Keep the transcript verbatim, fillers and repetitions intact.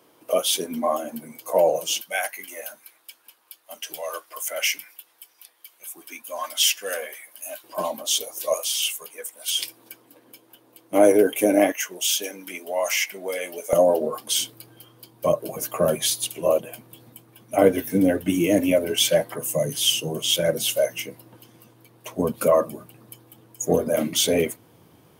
us in mind and call us back again unto our profession, if we be gone astray, and promiseth us forgiveness. Neither can actual sin be washed away with our works, but with Christ's blood. Neither can there be any other sacrifice or satisfaction toward Godward for them, save